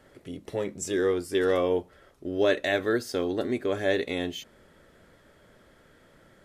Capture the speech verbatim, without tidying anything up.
be zero point zero zero whatever. So let me go ahead and